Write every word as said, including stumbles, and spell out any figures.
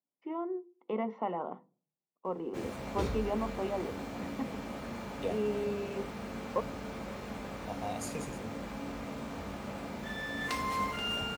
opción era ensalada. Horrible, porque yo no soy alérgica. Ya. Y Ajá, sí, sí, sí.